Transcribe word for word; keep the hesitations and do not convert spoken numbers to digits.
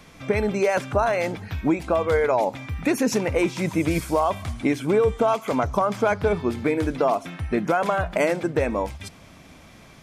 Pain in the ass client, we cover it all. This isn't H G T V fluff. It's real talk from a contractor who's been in the dust, the drama, and the demo.